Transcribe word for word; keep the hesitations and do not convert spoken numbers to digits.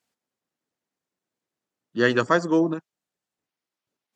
E ainda faz gol, né?